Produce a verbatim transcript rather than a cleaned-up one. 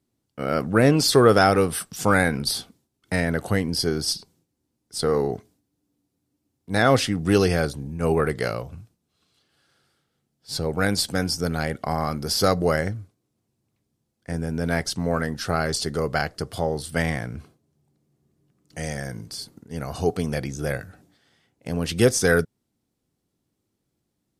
uh, Ren's sort of out of friends and acquaintances, so now she really has nowhere to go. So Ren spends the night on the subway, and then the next morning tries to go back to Paul's van and, you know, hoping that he's there. And when she gets there,